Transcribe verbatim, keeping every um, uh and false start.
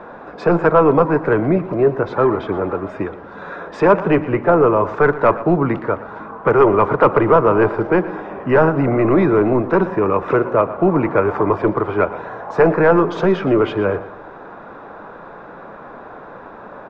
Se han cerrado más de tres mil quinientas aulas en Andalucía. Se ha triplicado la oferta pública, perdón, la oferta privada de F P y ha disminuido en un tercio la oferta pública de formación profesional. Se han creado seis universidades.